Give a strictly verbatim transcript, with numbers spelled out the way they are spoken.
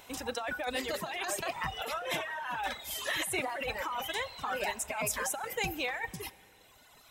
into the dog pound in your place. Oh, yeah. You seem pretty confident. Confidence oh, yeah. counts for something here.